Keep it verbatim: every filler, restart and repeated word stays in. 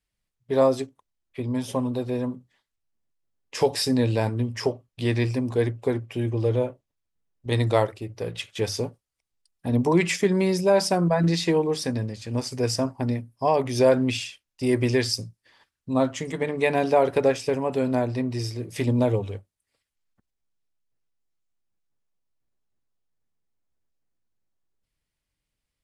Birazcık filmin sonunda dedim çok sinirlendim, çok gerildim, garip garip duygulara beni gark etti açıkçası. Hani bu üç filmi izlersen bence şey olur senin için. Nasıl desem hani aa güzelmiş diyebilirsin. Bunlar çünkü benim genelde arkadaşlarıma da önerdiğim dizi filmler oluyor.